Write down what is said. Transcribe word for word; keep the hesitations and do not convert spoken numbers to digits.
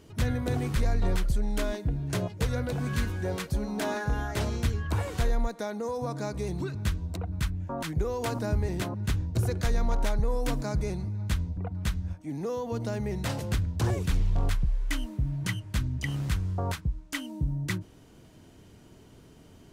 Many, many girl them tonight. Oh yeah, make we give them tonight. Kayamata no walk again. You know what I mean. I say Kayamata no walk again. You know what I mean.